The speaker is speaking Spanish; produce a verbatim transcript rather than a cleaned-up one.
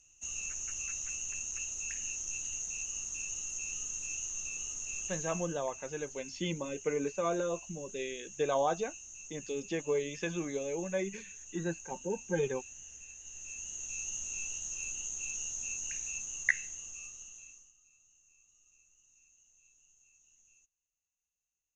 Pensamos la vaca se le fue encima, pero él estaba al lado como de, de la valla, y entonces llegó y se subió de una y, y se escapó, pero